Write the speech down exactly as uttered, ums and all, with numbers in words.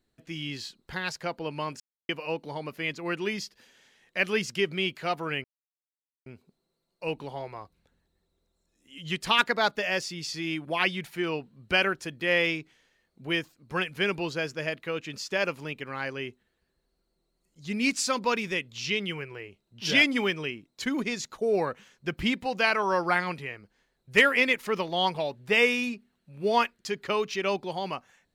these past couple of months give Oklahoma fans, or at least at least give me covering Oklahoma. You talk about the S E C, why you'd feel better today with Brent Venables as the head coach instead of Lincoln Riley. You need somebody that genuinely, genuinely, yeah. to his core, the people that are around him, they're in it for the long haul. They want to coach at Oklahoma.